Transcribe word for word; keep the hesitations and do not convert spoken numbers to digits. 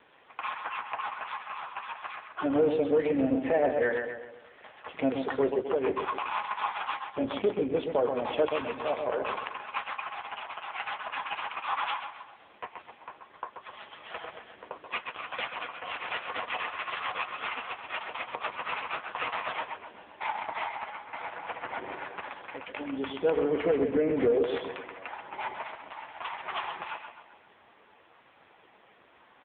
And notice I'm working on a pad here to kind of support the plate. I'm skipping this part and I'm touching the top part. And discover which way the grain goes.